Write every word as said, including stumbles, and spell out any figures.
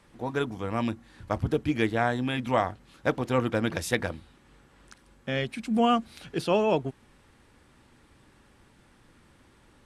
Gogel gouvernement va peut-être piger ya il me droit et peut-être réclamer ka segam. Eh chuchu bon et so